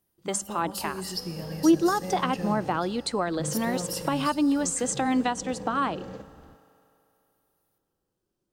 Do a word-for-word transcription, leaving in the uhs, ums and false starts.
this podcast. We'd love to add more value to our listeners by having you assist our investors buy.